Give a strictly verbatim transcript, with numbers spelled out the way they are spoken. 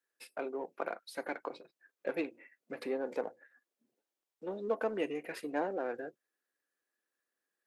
algo para sacar cosas. En fin, me estoy yendo del tema. No, no cambiaría casi nada, la verdad.